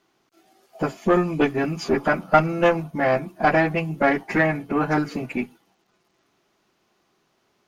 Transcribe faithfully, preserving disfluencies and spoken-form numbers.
The film begins with an unnamed man arriving by train to Helsinki.